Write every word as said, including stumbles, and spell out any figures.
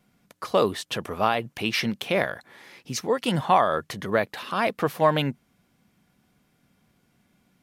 close to provide patient care. He's working hard to direct high-performing